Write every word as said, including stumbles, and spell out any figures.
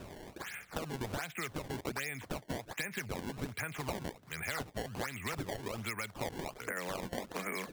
Some of the faster couples today in stuff more extensive dogs in Pennsylvania. In Harrisburg, James Riddle runs a red cold water.